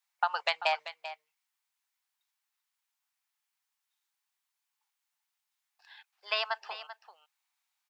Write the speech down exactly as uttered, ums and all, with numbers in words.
ปลาหมึกแบนๆแบนๆเลมันถุงมันถุง